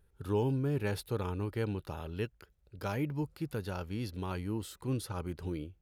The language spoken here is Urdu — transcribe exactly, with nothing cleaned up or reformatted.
روم میں ریستورانوں کے متعلق گائیڈ بک کی تجاویز مایوس کن ثابت ہوئیں۔